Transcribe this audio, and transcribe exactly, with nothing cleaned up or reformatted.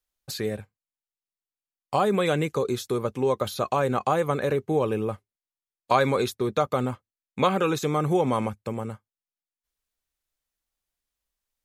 Asier. Aimo ja Niko istuivat luokassa aina aivan eri puolilla. Aimo istui takana, mahdollisimman huomaamattomana.